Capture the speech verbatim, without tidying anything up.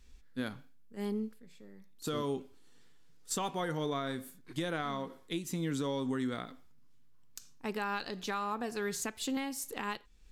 Yeah. Then for sure. So, softball your whole life. Get out. eighteen years old. Where are you at? I got a job as a receptionist at